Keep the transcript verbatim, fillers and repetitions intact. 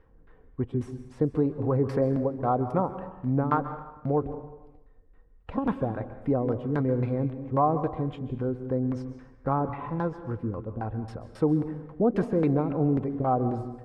which is simply a way of saying what God is not, not mortal. Cataphatic theology, on the other hand, draws attention to those things God has revealed about himself. So we want to say not only that God is